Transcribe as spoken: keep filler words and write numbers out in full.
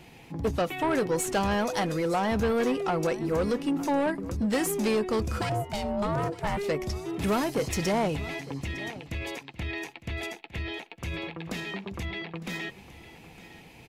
If affordable style and reliability are what you're looking for, this vehicle could be more perfect. Drive it today.